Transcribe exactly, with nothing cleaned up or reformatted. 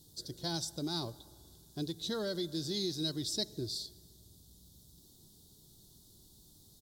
to cast them out, and to cure every disease and every sickness.